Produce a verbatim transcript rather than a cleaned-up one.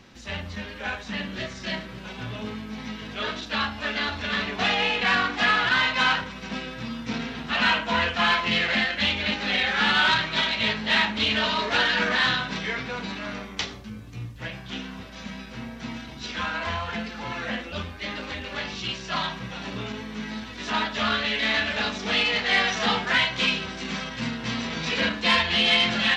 Set two drops and listen. Don't stop for nothing on your way downtown. I got about forty-five here and making it clear. I'm gonna get that mean old running around. Here comes Frankie. She got out in the corner and looked in the window when she saw she saw Johnny and Annabelle swinging there. So Frankie, she looked at me and